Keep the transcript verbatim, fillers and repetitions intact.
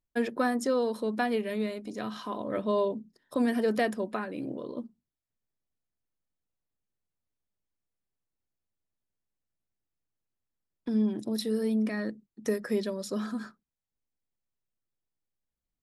但是关就和班里人缘也比较好，然后后面他就带头霸凌我了。嗯，我觉得应该对，可以这么说。